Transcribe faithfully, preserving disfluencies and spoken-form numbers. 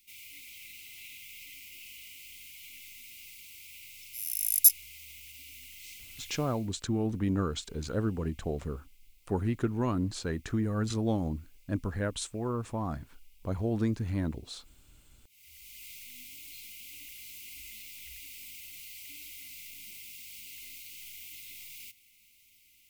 This child was too old to be nursed, as everybody told her, for he could run, say, two yards alone, and perhaps four or five, by holding to handles.